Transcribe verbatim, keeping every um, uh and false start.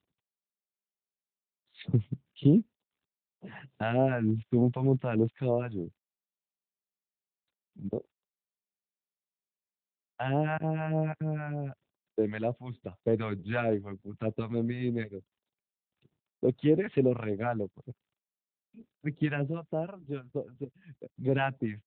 ¿Qué? Ah, es como para montar a los caballos, ¿no? Ah, deme la fusta, pero ya, hijo de puta, tome mi dinero. ¿Lo quiere? Se lo regalo, pues. ¿Me quiere azotar? Yo, so- so- gratis.